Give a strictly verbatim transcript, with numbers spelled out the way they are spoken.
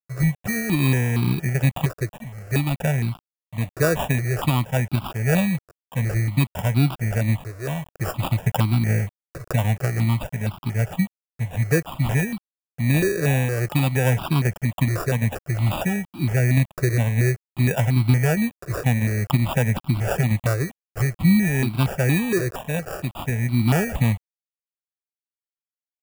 ביטול רטרוספקטיבי בגלל שיש לה קיץ מסוים, בית חריף ואני יודע, יש לי שכמון quarante éléments là-dessus, et bête sujet, mais euh, collaboration avec les commissaires d'expédition, il a aimé préserver les Arnaud Belagne, qui sont les commissaires d'expédition de Paris, et puis, euh, grâce à eux, extraire cette série d'images